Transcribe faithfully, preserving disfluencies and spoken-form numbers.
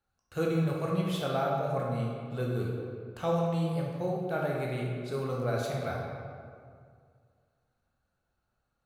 धोनि नखरनि फिसाला महरनि लोगो टाउननि एम्फौ दादागिरि जौ लोंग्रा सेंग्रा।